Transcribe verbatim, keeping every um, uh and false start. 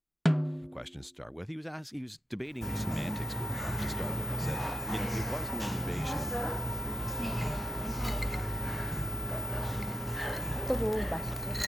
Question to start with. He was asking, he was debating semantics with Trump to start with. He said, you know, it wasn't an invasion.